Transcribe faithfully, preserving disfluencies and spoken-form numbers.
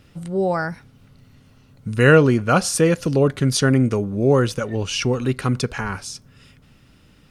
of war. Verily, thus saith the Lord concerning the wars that will shortly come to pass.